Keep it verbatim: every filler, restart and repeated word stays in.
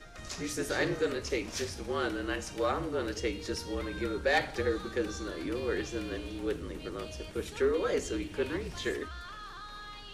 She says, I'm going to take just one. And I said, well, I'm going to take just one and give it back to her because it's not yours. And then he wouldn't leave her alone, so I pushed her away so he couldn't reach her.